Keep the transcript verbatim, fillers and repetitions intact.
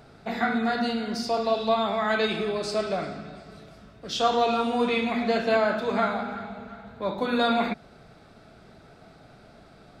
محمد صلى الله عليه وسلم. وشر الأمور محدثاتها وكل محدثة